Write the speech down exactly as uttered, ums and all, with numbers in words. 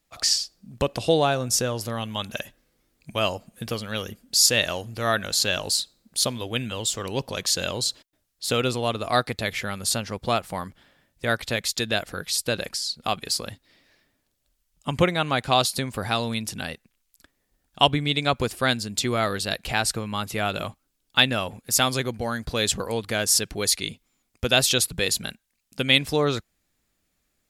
bucks, but the whole island sails there on Monday. Well, it doesn't really sail. There are no sails. Some of the windmills sort of look like sails. So does a lot of the architecture on the central platform. The architects did that for aesthetics, obviously. I'm putting on my costume for Halloween tonight. I'll be meeting up with friends in two hours at Cask of Amontillado. I know, it sounds like a boring place where old guys sip whiskey, but that's just the basement. The main floor is a